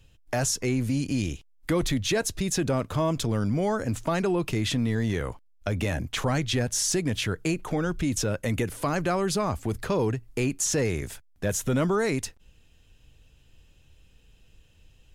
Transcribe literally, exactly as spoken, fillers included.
S A V E. Go to jets pizza dot com to learn more and find a location near you. Again, try Jet's signature eight-corner pizza and get five dollars off with code eight save. That's the number eight.